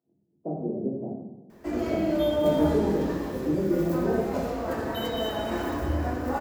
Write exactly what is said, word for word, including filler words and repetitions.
Está bien, ya está. Ya está.